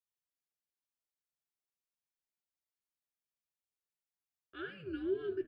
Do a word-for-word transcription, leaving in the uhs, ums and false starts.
Ay, no, a mí